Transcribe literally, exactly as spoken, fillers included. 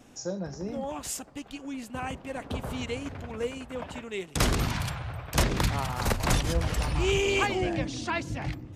Assim? Nossa, peguei o sniper aqui, virei, pulei e dei um tiro nele. Ah, meu Deus. Ih,